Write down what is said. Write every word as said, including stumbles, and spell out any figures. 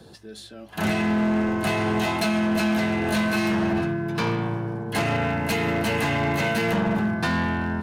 is this, so.